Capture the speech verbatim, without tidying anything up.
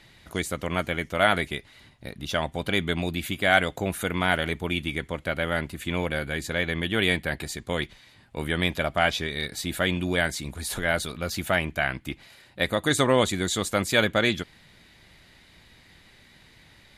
questa tornata elettorale che eh, diciamo potrebbe modificare o confermare le politiche portate avanti finora da Israele e Medio Oriente, anche se poi ovviamente la pace eh, si fa in due, anzi in questo caso la si fa in tanti. Ecco, a questo proposito il sostanziale pareggio